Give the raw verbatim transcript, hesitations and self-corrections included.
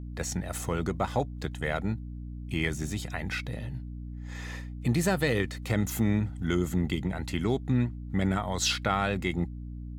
dessen Erfolge behauptet werden, ehe sie sich einstellen. In dieser Welt kämpfen Löwen gegen Antilopen, Männer aus Stahl gegen